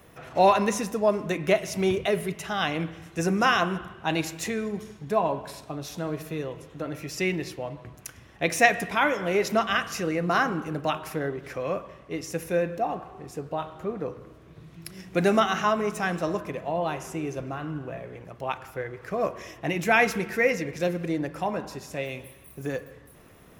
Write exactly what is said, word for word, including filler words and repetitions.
Oh, and this is the one that gets me every time. There's a man and his two dogs on a snowy field. I don't know if you've seen this one. Except apparently it's not actually a man in a black furry coat. It's the third dog. It's a black poodle. But no matter how many times I look at it, all I see is a man wearing a black furry coat. And it drives me crazy because everybody in the comments is saying that